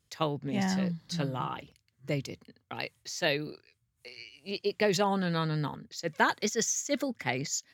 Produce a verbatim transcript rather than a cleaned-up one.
told me yeah. to, to mm. lie. They didn't, right? So it goes on and on and on. So that is a civil case